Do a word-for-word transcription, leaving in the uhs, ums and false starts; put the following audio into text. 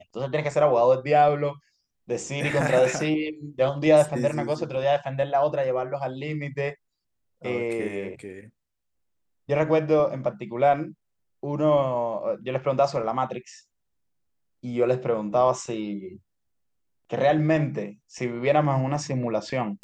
Entonces tienes que ser abogado del diablo, decir y contradecir, ya un día defender sí, una sí, cosa, sí. otro día defender la otra, llevarlos al límite. Ok, Eh, ok. yo recuerdo en particular, uno, yo les preguntaba sobre la Matrix y yo les preguntaba si, que realmente, si viviéramos en una simulación,